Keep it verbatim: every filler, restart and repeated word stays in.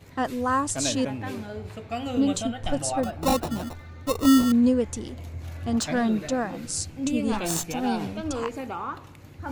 At last she Mintu puts her bednap, her ingenuity, and her endurance to the extreme test.